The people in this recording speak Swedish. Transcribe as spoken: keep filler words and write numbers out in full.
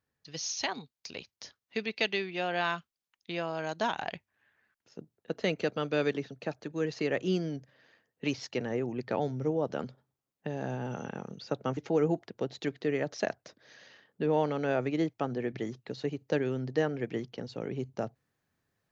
väsentligt. Hur brukar du göra, göra där? Så jag tänker att man behöver liksom kategorisera in riskerna i olika områden. Eh, så att man får ihop det på ett strukturerat sätt. Du har någon övergripande rubrik och så hittar du under den rubriken så har du hittat